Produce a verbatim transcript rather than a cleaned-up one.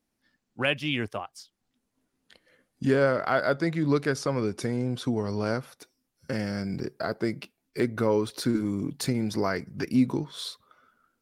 Reggie, your thoughts? Yeah, I, I think you look at some of the teams who are left, and I think it goes to teams like the Eagles,